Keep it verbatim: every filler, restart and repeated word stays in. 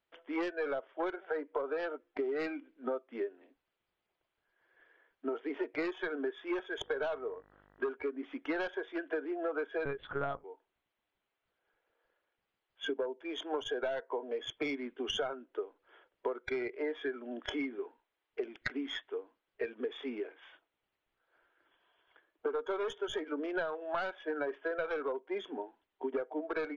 tiene la fuerza y poder que él no tiene. Nos dice que es el Mesías esperado, del que ni siquiera se siente digno de ser esclavo. Su bautismo será con Espíritu Santo, porque es el ungido, el Cristo, el Mesías. Pero todo esto se ilumina aún más en la escena del bautismo, cuya cumbre